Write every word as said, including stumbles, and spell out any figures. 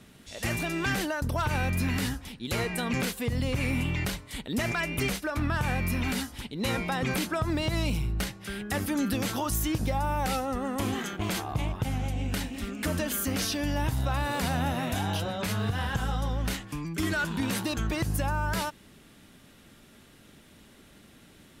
Elle est très maladroite, il est un peu fêlé. Elle n'est pas diplomate, il n'est pas diplômé. Elle fume de gros cigares quand elle sèche la fac. Il abuse des pétards.